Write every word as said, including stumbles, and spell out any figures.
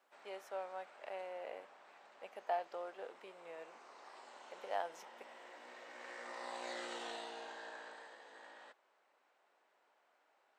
diye sormak ee, ne kadar doğru bilmiyorum. Birazcık da